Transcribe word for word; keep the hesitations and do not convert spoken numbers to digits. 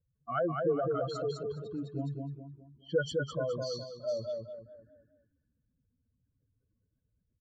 I feel like I've stopped just because of